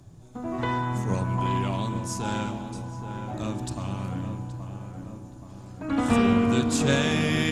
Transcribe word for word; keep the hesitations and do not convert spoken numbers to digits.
From the onset of time, for the change